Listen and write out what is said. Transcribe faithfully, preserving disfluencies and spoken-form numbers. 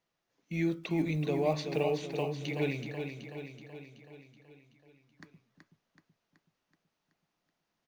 You two in the vast roast of giggling.